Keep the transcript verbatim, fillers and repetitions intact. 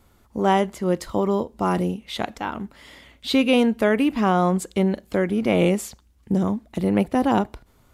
led to a total body shutdown. She gained thirty pounds in thirty days. No, I didn't make that up.